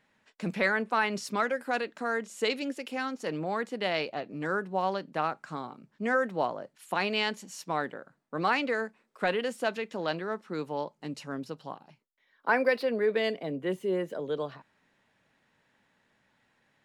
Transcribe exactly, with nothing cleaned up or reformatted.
Compare and find smarter credit cards, savings accounts, and more today at nerd wallet dot com. NerdWallet. Finance smarter. Reminder, credit is subject to lender approval and terms apply. I'm Gretchen Rubin, and this is A Little Happy.